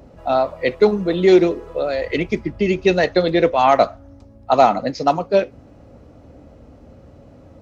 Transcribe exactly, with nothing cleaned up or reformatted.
ഏറ്റവും വലിയൊരു എനിക്ക് കിട്ടിയിരിക്കുന്ന ഏറ്റവും വലിയൊരു പാഠം അതാണ്. മീൻസ് നമുക്ക്